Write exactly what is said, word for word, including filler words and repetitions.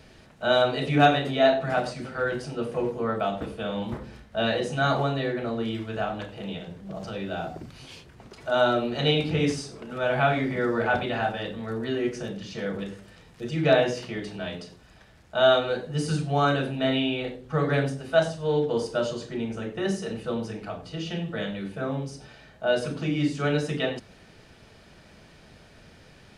Um, if you haven't yet, perhaps you've heard some of the folklore about the film. Uh, it's not one that you're going to leave without an opinion, I'll tell you that. Um, in any case, no matter how you're here, we're happy to have it, and we're really excited to share it with, with you guys here tonight. Um, this is one of many programs at the festival, both special screenings like this and films in competition, brand new films. Uh, so please join us again.